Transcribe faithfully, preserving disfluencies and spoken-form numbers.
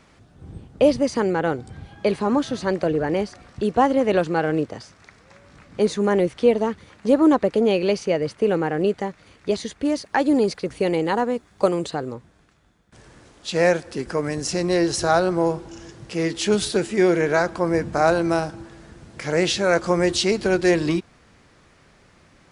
Es de San Marón, el famoso santo libanés y padre de los maronitas. En su mano izquierda lleva una pequeña iglesia de estilo maronita y a sus pies hay una inscripción en árabe con un salmo. Certi, come insegna il salmo, che il giusto fiorerà come palma, crescerà come cedro del Libano.